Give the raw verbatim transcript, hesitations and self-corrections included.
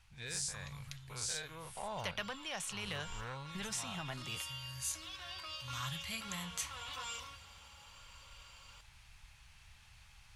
तटबंदी असलेलं नृसिंह मंदिर.